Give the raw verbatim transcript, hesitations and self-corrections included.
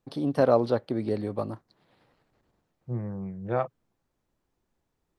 Ki Inter alacak gibi geliyor bana. Hmm, ya